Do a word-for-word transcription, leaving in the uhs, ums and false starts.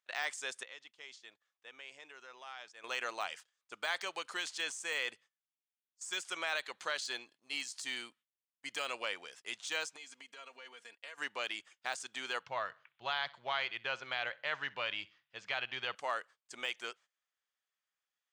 access to education that may hinder their lives in later life. To back up what Chris just said, systematic oppression needs to be done away with. It just needs to be done away with, and everybody has to do their part. Black, white, it doesn't matter. Everybody has got to do their part to make the